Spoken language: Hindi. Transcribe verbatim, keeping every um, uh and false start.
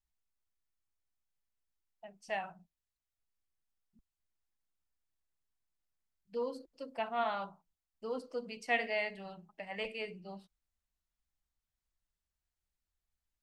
अच्छा। दोस्त तो कहाँ, दोस्त तो बिछड़ गए जो पहले के दोस्त।